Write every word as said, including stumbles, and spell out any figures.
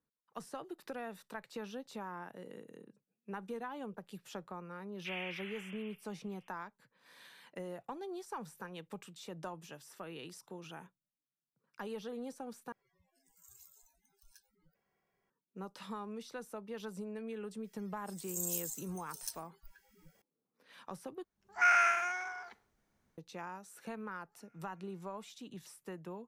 Osoby, które w trakcie życia y, nabierają takich przekonań, że, że jest z nimi coś nie tak, y, one nie są w stanie poczuć się dobrze w swojej skórze. A jeżeli nie są w stanie, no to myślę sobie, że z innymi ludźmi tym bardziej nie jest im łatwo. Osoby życia, schemat wadliwości i wstydu